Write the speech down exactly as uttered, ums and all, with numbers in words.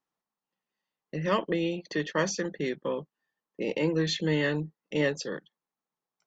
"It helped me to trust in people," the Englishman answered.